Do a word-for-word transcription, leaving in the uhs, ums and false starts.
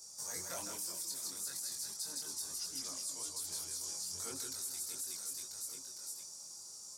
Weiter noch fünfzehn Prozent unserer Klimazoll könnte das Ding, das Ding, das Ding, das Ding, das Ding.